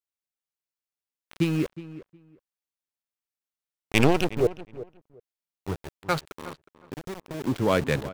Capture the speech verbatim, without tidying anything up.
He, in order to, in order to with the customer, it's important to identify